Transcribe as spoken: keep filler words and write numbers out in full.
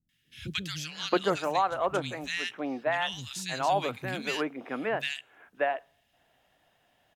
But there's a lot of other things between that and all the sins that we can commit that